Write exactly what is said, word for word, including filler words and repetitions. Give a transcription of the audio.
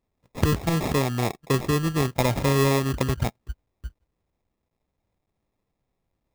新憲法もごじゅうにねんから併用を認めた。